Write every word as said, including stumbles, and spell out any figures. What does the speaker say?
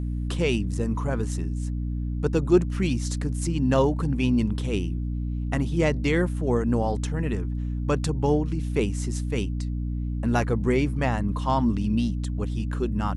caves and crevices, but the good priest could see no convenient cave, and he had therefore no alternative but to boldly face his fate, and like a brave man calmly meet what he could not